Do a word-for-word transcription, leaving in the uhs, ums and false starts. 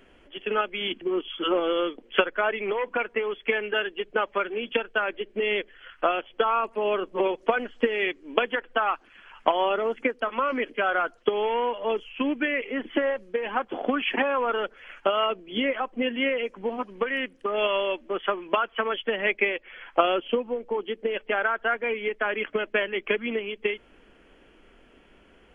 जितना भी सरकारी नौकर थे उसके अंदर जितना फर्नीचर था, जितने स्टाफ और फंड्स थे, बजट था और उसके तमाम इख्तियारात, तो सूबे इससे बेहद खुश है और ये अपने लिए एक बहुत बड़ी बात समझते हैं कि सूबों को जितने इख्तियारात आ गए ये तारीख में पहले कभी नहीं थे।